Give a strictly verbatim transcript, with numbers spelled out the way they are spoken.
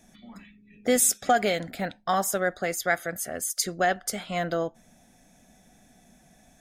This plugin can also replace references to web to handle